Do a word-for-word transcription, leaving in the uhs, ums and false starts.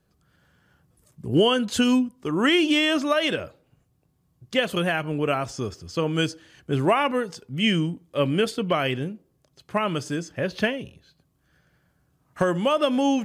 One, two, three years later, guess what happened with our sister? So Miz Miz Roberts' view of Mister Biden's promises has changed. Her mother moved